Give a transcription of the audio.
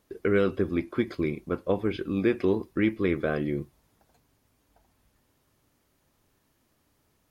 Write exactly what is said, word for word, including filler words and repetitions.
relatively quickly, but offers little replay value.